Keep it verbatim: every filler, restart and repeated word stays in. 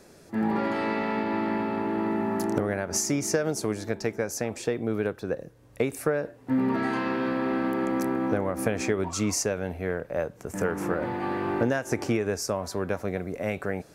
Then we're going to have a C seven, so we're just going to take that same shape, move it up to the eighth fret. Then we're going to finish here with G seven here at the third fret. And that's the key of this song, so we're definitely going to be anchoring.